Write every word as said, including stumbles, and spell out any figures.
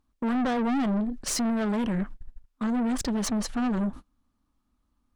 One by one, sooner or later, all the rest of us must follow.